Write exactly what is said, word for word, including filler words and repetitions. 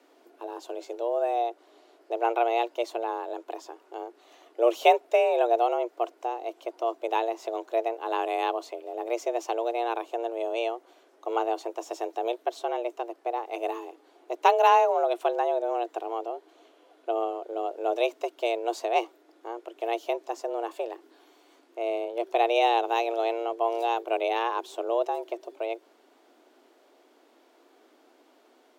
a la solicitud de, de plan remedial que hizo la, la empresa. ¿eh? Lo urgente y lo que a todos nos importa es que estos hospitales se concreten a la brevedad posible. La crisis de salud que tiene la región del Biobío, con más de doscientas sesenta mil personas en listas de espera, es grave. Es tan grave como lo que fue el daño que tuvimos en el terremoto. Lo, lo, lo triste es que no se ve, ¿eh? porque no hay gente haciendo una fila. Eh, yo esperaría de verdad que el gobierno ponga prioridad absoluta en que estos proyectos